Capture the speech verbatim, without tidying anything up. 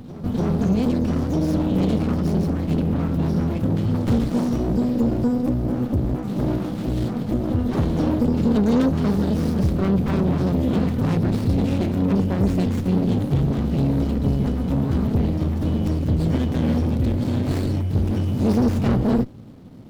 Using scalpel